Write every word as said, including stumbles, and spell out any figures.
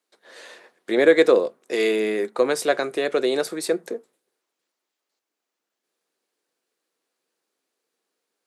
Primero que todo, eh, ¿comes la cantidad de proteína suficiente?